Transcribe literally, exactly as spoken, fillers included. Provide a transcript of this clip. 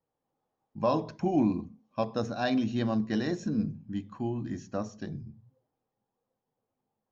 Waldpool, hat das eigentlich jemand gelesen? Wie cool ist das denn?